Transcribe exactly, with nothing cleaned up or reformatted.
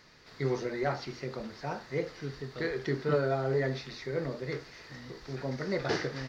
Et aujourd'hui, si c'est comme ça, eh, tu, tu peux aller en chercher un autre. Vous comprenez? Parce que